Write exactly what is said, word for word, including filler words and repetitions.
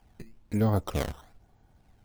Leur accord.